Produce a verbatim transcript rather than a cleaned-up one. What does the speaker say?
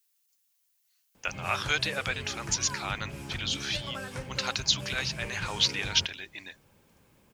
Danach hörte er bei den Franziskanern Philosophie und hatte zugleich eine Hauslehrerstelle inne.